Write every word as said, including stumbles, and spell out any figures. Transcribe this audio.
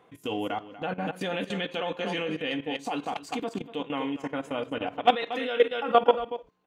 Mezz'ora. Dannazione, ci metterò un casino di tempo. Salta, schifa tutto. No, mi sa che la strada è sbagliata. Vabbè, signori, a dopo, dopo.